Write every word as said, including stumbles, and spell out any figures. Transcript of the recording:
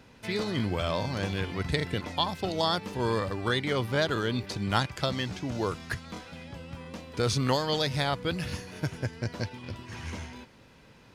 feeling well, and it would take an awful lot for a radio veteran to not come into work. Doesn't normally happen.